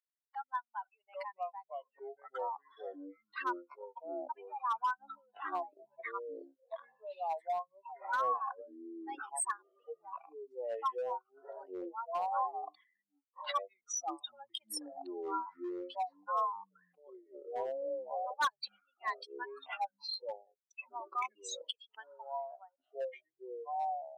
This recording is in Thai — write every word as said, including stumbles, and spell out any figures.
กำลังแบบอยู่ในการเรียนการสอนก็ทำก็มีเวลาว่างก็คือทำทำเวลาว่างก็คือว่าในอีกสามปีแล้วต้องวางเลยว่าเราทำธุรกิจส่วนตัวก็ระหว่างที่มีงานที่มั่นคงเราก็มีธุรกิจที่มั่นคงไว้